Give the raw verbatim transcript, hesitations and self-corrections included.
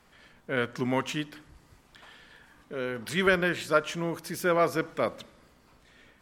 tlumočit. Dříve než začnu, chci se vás zeptat.